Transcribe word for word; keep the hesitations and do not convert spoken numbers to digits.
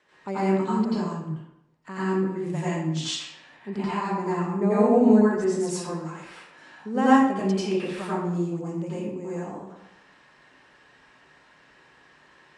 I am undone, am revenged, and have now no more business for life. Let them take it from me when they will.